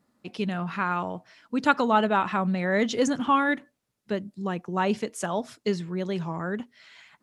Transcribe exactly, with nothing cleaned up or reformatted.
like, you know, how we talk a lot about how marriage isn't hard, but like life itself is really hard.